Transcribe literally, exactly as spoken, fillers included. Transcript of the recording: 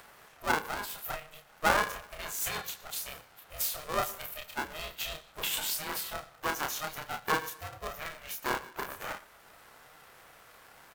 o avanço foi de quase trezentos por cento. Isso mostra efetivamente o sucesso das ações adotadas pelo governo do Estado do Paraná.